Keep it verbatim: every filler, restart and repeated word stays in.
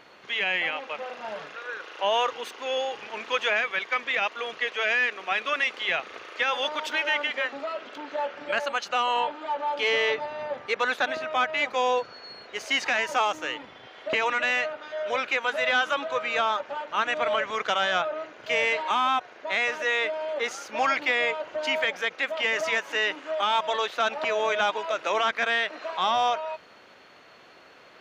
भी आए यहाँ पर, और उसको उनको जो है वेलकम भी आप लोगों के जो है नुमाइंदों ने किया, क्या वो कुछ नहीं देखे गए? मैं समझता हूँ कि ये बलूचिस्तान नेशनल पार्टी को इस चीज़ का एहसास है कि उन्होंने मुल्क के वज़ीर आज़म को भी यहाँ आने पर मजबूर कराया कि आप एज ए इस मुल्क के चीफ एग्जीक्यूटिव की हैसियत से आप बलूचिस्तान के वो इलाकों का दौरा करें और